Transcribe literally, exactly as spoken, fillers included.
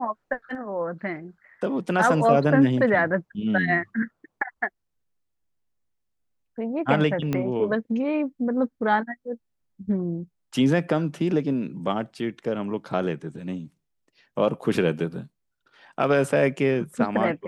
Option बहुत हैं। तब उतना अब संसाधन ऑप्शन नहीं से था। ज्यादा चलता है। हम्म। तो ये हाँ, कह लेकिन सकते हैं वो कि बस ये मतलब पुराना जो। हम्म। चीजें कम थी, लेकिन बांट चीट कर हम लोग खा लेते थे नहीं, और खुश रहते थे। अब ऐसा है कि खुश सामान को रहते